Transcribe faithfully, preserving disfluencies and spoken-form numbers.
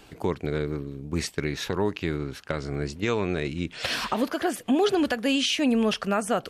Рекордно быстрые сроки, сказано, сделано. И... А вот как раз можно мы тогда еще немножко назад